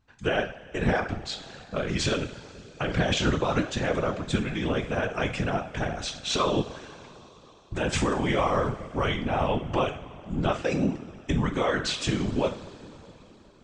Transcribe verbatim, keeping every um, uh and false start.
that it happens. Uh, he said, I'm passionate about it. To have an opportunity like that, I cannot pass. So that's where we are right now, but nothing in regards to what